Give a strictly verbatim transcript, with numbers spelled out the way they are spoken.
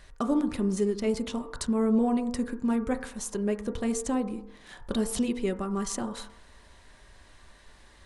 A woman comes in at eight o'clock tomorrow morning to cook my breakfast and make the place tidy, but I sleep here by myself.